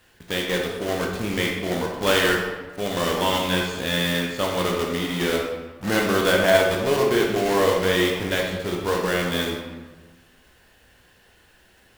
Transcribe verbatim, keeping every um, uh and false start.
I think as a former teammate, former player, former alumnus, and somewhat of a media member that has a little bit more of a connection to the program than